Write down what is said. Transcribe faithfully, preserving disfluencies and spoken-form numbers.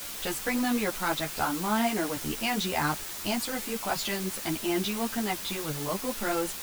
Just bring them your project online or with the Angie app, answer a few questions, and Angie will connect you with local pros